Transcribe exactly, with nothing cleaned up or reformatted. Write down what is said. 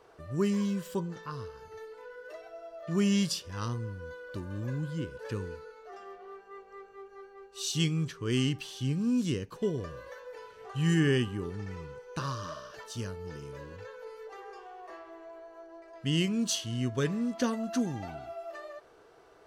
微风暗，危樯独夜舟。星垂平野阔，月涌大江流。名启文章著，